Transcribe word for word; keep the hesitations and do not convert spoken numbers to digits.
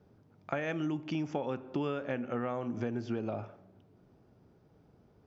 I am looking for a tour and around Venezuela.